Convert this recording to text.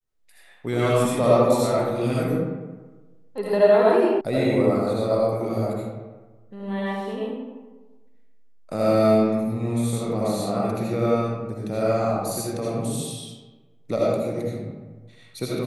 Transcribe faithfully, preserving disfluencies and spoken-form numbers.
ويقعد فيه بتاع ربع ساعة كده ولا حاجة. الدرجة دي؟ أيوة عايز ألعب كل حاجة. ماشي. آه ممكن نوصل أربع ساعات كده بتاع ستة ونص. لأ كده كده ستة